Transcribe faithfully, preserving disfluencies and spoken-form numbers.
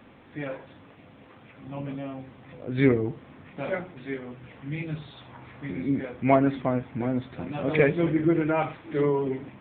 pять, nominal zero. Yeah. Zero. Minus minus, minus five, minus ten. Okay. It will be good enough to